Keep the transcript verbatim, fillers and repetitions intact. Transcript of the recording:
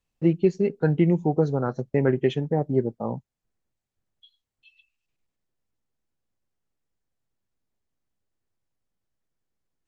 तरीके से continue focus बना सकते हैं मेडिटेशन पे, आप ये बताओ।